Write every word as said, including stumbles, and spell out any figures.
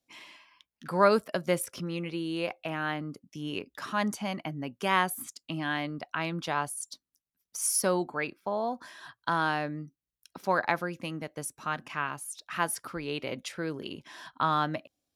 growth of this community and the content and the guest. And I'm just so grateful um, for everything that this podcast has created, truly. Um,